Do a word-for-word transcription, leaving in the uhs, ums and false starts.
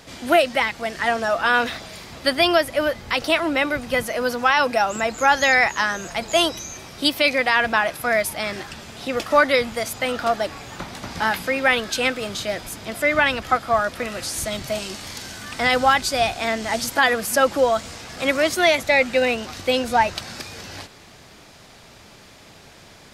way back when, I don't know. Um, the thing was, it was I can't remember because it was a while ago. My brother, um, I think he figured out about it first, and he recorded this thing called like uh, Free Running Championships. And free running and parkour are pretty much the same thing. And I watched it, and I just thought it was so cool. And originally I started doing things like